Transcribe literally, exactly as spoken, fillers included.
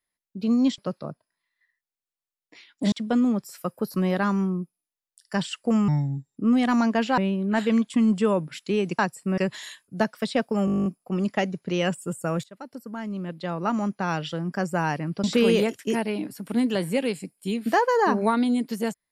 din nici tot tot. Și bănuți făcuți, nu eram ca și cum mm. nu eram angajat, nu aveam niciun job, știi, edicați. Dacă făceai acolo un comunicat de presă sau ceva, toți banii mergeau la montaj, în cazare. În tot. Un proiect și... care s-a pornit de la zero, efectiv, da, da, da. cu oameni entuziați.